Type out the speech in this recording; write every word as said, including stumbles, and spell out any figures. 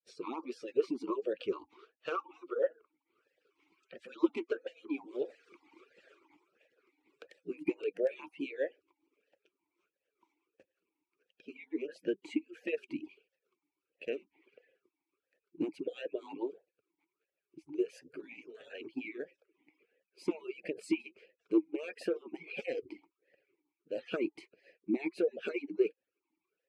So obviously this is overkill. However, if we look at the manual, we've got a graph here. Here is the two fifty. Okay? That's my model. This gray line here. So you can see the maximum head, the height, maximum height that